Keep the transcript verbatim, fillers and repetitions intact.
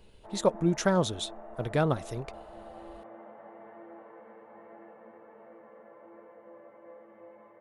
He's got blue trousers and a gun, I think.